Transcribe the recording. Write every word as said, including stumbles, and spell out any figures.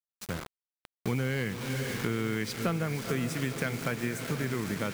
오늘 그 십삼 장부터 이십일 장까지 스토리를 우리가